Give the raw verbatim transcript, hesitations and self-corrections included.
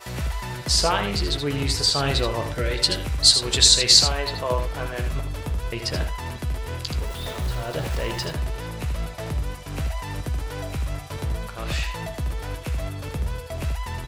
Size is we use the size of operator, so we'll just say size of and then data. Oops, harder, data. Gosh.